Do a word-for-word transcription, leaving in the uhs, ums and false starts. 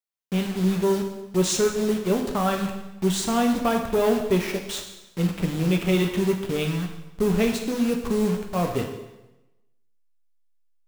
in evil was certainly ill-timed, was signed by twelve bishops and communicated to the king, who hastily approved of it.